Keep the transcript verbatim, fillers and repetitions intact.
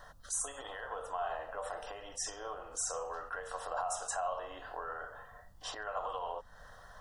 sleeping here with my girlfriend Katie too, and so we're grateful for the hospitality. We're here on a little